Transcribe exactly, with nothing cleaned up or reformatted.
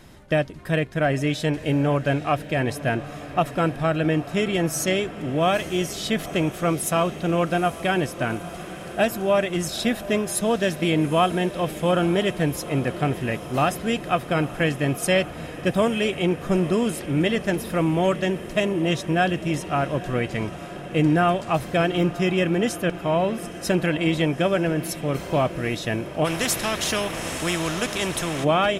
that characterization in northern Afghanistan. Afghan parliamentarians say war is shifting from south to northern Afghanistan. As war is shifting, so does the involvement of foreign militants in the conflict. Last week, Afghan president said that only in Kunduz, militants from more than ten nationalities are operating. And now, Afghan Interior Minister calls Central Asian governments for cooperation. On this talk show, we will look into why